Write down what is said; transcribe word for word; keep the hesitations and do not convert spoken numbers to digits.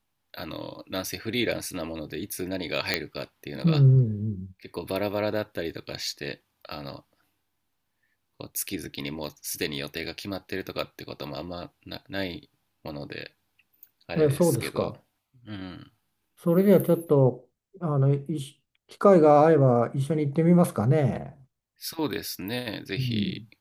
あのなんせフリーランスなものでいつ何が入るかっていうのがうんうん結構バラバラだったりとかして、あのこう月々にもうすでに予定が決まってるとかってこともあんまな、ないものであれうん。え、でそうすけど、ですか。うん、それではちょっと、あの、いし機会があれば一緒に行ってみますかね。そうですね、ぜひ。うん